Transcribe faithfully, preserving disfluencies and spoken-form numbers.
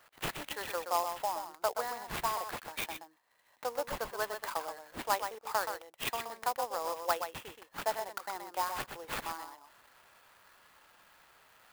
Features are well-formed, but wearing a sad expression. The lips of livid color, slightly parted, showing a double row of white teeth set in a grim, ghastly smile.